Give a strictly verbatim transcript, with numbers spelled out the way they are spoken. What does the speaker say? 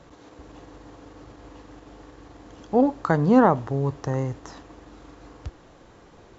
okko не работает